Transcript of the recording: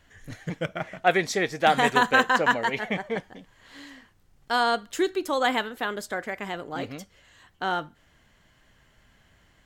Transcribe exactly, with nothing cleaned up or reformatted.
I've inserted that middle bit, don't worry. uh, truth be told, I haven't found a Star Trek I haven't liked. Mm-hmm. Uh,